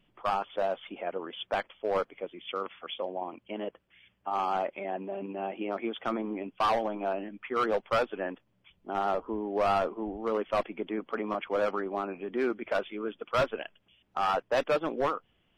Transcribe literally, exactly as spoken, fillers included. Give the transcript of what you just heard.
process. He had a respect for it because he served for so long in it. Uh, and then, uh, you know, he was coming and following an imperial president uh, who uh, who really felt he could do pretty much whatever he wanted to do because he was the president. Uh, that doesn't work.